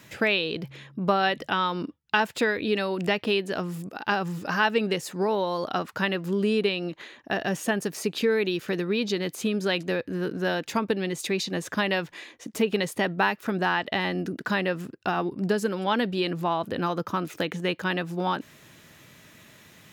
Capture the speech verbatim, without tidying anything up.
trade. But um, after, you know, decades of of having this role of kind of leading a, a sense of security for the region, it seems like the, the, the Trump administration has kind of taken a step back from that and kind of uh, doesn't want to be involved in all the conflicts. They kind of want